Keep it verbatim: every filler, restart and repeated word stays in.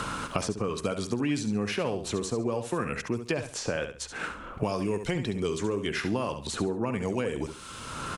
I suppose that is the reason your shelves are so well furnished with death's heads, while you're painting those roguish loves who are running away with...